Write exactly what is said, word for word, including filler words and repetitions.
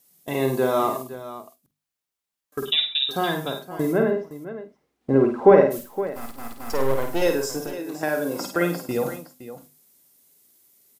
and, uh, and uh, for time, about twenty minutes, and it would quit. So what I did is, since I didn't have any spring steel,